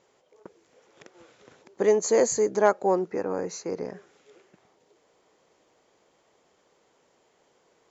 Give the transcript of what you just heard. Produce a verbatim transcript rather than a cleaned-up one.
принцесса и дракон первая серия